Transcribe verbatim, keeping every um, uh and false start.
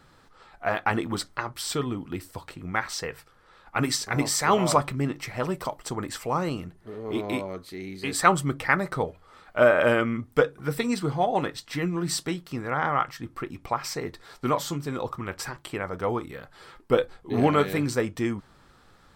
Uh, and it was absolutely fucking massive. And it's and oh, it sounds God. like a miniature helicopter when it's flying. Oh, it, it, Jesus. It sounds mechanical. Uh, um, but the thing is with Hornets, generally speaking, they are actually pretty placid. They're not something that will come and attack you and have a go at you. But yeah, one of the yeah. things they do